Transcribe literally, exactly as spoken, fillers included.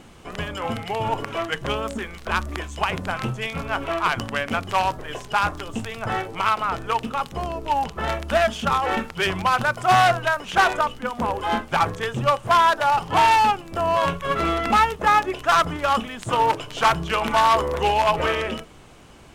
Me no more because in black is white and ting. And when I talk, they start to sing. Mama, look up, boo boo. They shout. The mother told them, shut up your mouth. That is your father. Oh no, my daddy can't be ugly, so shut your mouth, go away.